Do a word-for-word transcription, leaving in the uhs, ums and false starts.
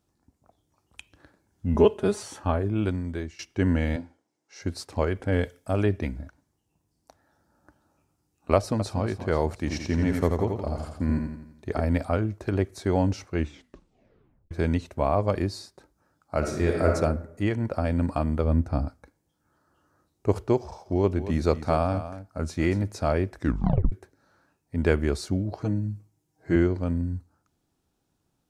Gottes heilende Stimme schützt heute alle Dinge. Lass uns heute auf die Stimme vor Gott achten, die eine alte Lektion spricht, die nicht wahrer ist als, er, als an irgendeinem anderen Tag. Doch doch wurde dieser Tag als jene Zeit gerührt, in der wir suchen, hören